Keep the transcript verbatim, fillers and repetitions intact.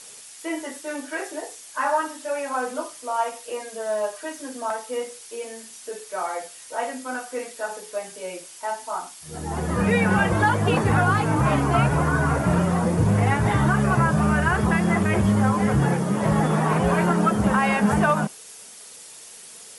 Since it's soon Christmas, I want to show you how it looks like in the Christmas market in Stuttgart, right in front of Königsgasse twenty-eight. Have fun! Do you want something to like I am so